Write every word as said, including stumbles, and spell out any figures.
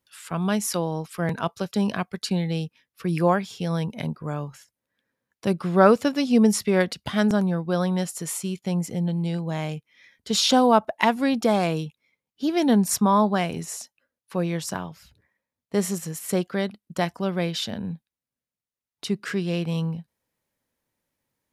from my soul for an uplifting opportunity for your healing and growth. The growth of the human spirit depends on your willingness to see things in a new way, to show up every day, even in small ways, for yourself. This is a sacred declaration to creating